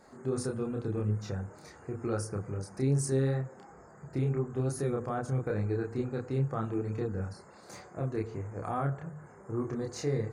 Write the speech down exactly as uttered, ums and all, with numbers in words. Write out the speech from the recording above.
दो से दो में तो दो नीचे, फिर प्लस का प्लस, तीन से तीन रूट दो से अगर पाँच में करेंगे तो तीन का तीन, पाँच दूनी के दस। अब देखिए आठ रूट में छः